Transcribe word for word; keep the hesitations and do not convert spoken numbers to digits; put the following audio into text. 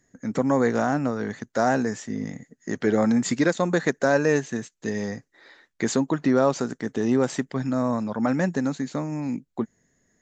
entorno vegano de vegetales, y, y- pero ni siquiera son vegetales este, que son cultivados, así que te digo así, pues no, normalmente, ¿no? Si son